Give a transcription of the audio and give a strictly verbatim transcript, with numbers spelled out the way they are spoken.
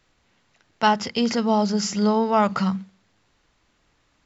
But it was slow work.